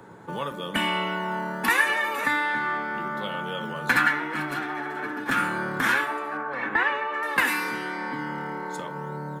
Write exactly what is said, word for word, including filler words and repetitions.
one of them. You can play on the other ones. So.